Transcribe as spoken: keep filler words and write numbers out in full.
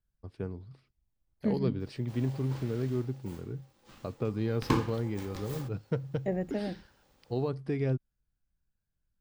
falan olur. Hı Ya hı. olabilir. Çünkü bilim kurgu filmlerinde gördük bunları. Hatta dünya sonu falan geliyor o zaman da. Evet evet. O vakte geldi.